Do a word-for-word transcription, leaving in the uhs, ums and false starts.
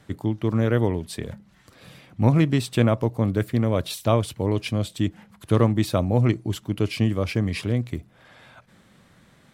kultúrnej revolúcie. Mohli by ste napokon definovať stav spoločnosti, v ktorom by sa mohli uskutočniť vaše myšlienky?